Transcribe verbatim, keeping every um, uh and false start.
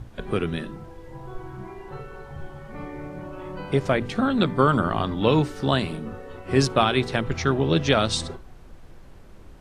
I put them in. If I turn the burner on low flame, his body temperature will adjust